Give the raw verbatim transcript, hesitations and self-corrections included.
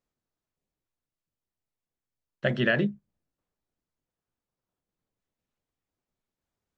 Takirari.